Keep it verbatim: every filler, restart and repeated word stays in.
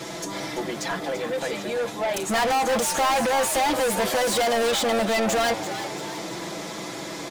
will be tackling and facing. Nadnaza described herself as the first generation immigrant joined